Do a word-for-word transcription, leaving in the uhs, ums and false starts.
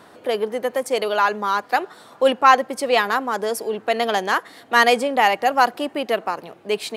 പ്രകൃതിദത്ത ചേരുവകളാൽ മാത്രം ഉൽപ്പാദിപ്പിച്ചവയാണ് mothers ഉൽപ്പന്നങ്ങളെന്ന് managing director Varkey Peter പറഞ്ഞു. ദക്ഷിണ